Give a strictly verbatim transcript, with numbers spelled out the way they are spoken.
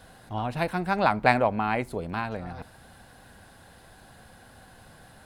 อ๋อใช่ข้างๆหลังแปลงดอกไม้สวยมากเลยนะครับ